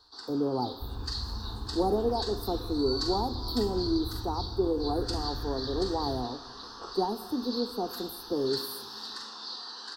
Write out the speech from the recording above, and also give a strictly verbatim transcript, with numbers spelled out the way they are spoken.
in their life. Whatever that looks like for you, what can you stop doing right now for a little while just to give yourself some space